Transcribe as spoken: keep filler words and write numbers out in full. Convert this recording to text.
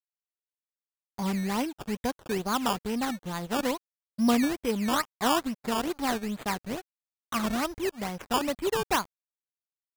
Online છૂટક સેવા માટેના ડ્રાઈવરો મને તેમના અવિચારી ડ્રાઇવિંગ સાથે આરામથી બેસવા નથી દેતા.